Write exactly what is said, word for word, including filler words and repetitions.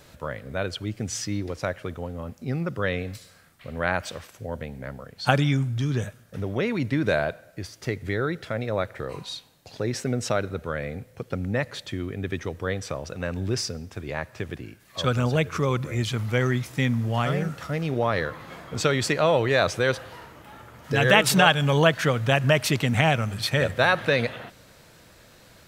brain. And that is, we can see what's actually going on in the brain when rats are forming memories. How do you do that? And the way we do that is to take very tiny electrodes, place them inside of the brain, put them next to individual brain cells, and then listen to the activity. So an electrode is a very thin wire? Tiny, tiny wire. And so you see, oh yes, there's... Now there's that's not an electrode, that Mexican hat on his head. Yeah, that thing...